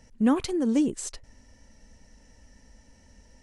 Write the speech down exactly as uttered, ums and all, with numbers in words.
Not in the least.